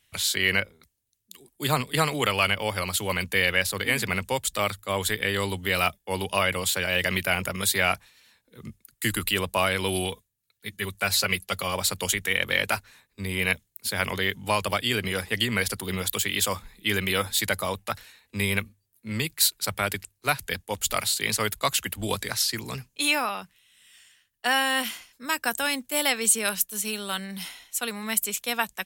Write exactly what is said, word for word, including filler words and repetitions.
siinä ihan, ihan uudenlainen ohjelma Suomen T V:ssä. Se oli ensimmäinen Popstars-kausi, ei ollut vielä ollut Idolissa ja eikä mitään tämmöisiä kykykilpailua niin kuin tässä mittakaavassa tosi T V:tä, niin sehän oli valtava ilmiö ja Gimmelistä tuli myös tosi iso ilmiö sitä kautta. Niin miksi sä päätit lähteä Popstarsiin? Sä olit kaksikymmentävuotias silloin. Joo. Öö, mä katsoin televisiosta silloin, se oli mun mielestä siis kevättä